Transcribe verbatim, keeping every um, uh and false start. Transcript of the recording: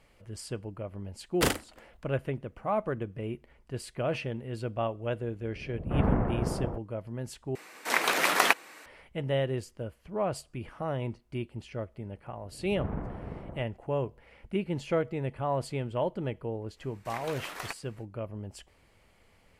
the civil government schools. But I think the proper debate, discussion, is about whether there should even be civil government schools. And that is the thrust behind deconstructing the Colosseum. End quote. Deconstructing the Colosseum's ultimate goal is to abolish the civil government schools.